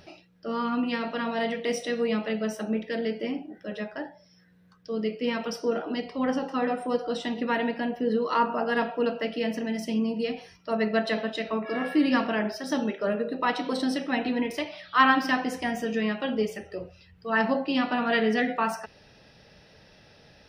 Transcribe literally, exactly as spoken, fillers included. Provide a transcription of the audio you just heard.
तो हम यहाँ पर हमारा जो टेस्ट है वो यहाँ पर एक बार सबमिट कर लेते हैं ऊपर जाकर। तो देखते हैं यहाँ पर स्कोर। मैं थोड़ा सा थर्ड और फोर्थ क्वेश्चन के बारे में कंफ्यूज हूँ। आप अगर आपको लगता है कि आंसर मैंने सही नहीं दिया है तो आप एक बार जाकर चेकआउट करो और फिर यहाँ पर आंसर सबमिट करो, क्योंकि पाँच ही क्वेश्चन से ट्वेंटी मिनट से आराम से आप इसके आंसर जो यहाँ पर दे सकते हो। तो आई होप कि यहाँ पर हमारा रिजल्ट पास